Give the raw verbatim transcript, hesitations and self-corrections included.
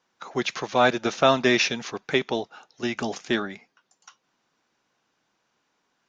which provided the foundation for papal legal theory.